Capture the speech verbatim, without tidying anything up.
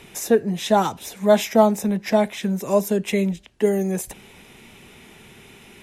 Certain shops, restaurants and attractions also changed during this time.